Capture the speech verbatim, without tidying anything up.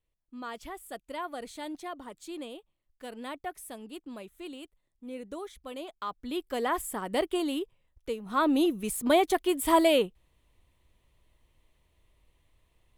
माझ्या सतरा वर्षांच्या भाचीने कर्नाटक संगीत मैफिलीत निर्दोषपणे आपली कला सादर केली तेव्हा मी विस्मयचकित झाले.